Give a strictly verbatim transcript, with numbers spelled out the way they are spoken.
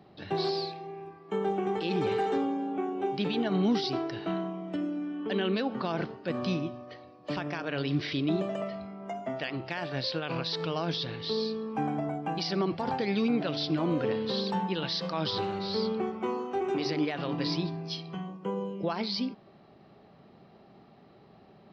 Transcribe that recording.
Ella, divina música, en el meu cor petit fa cabre l'infinit, trencades les rescloses, i se m'emporta lluny dels nombres i les coses, més enllà del desig, quasi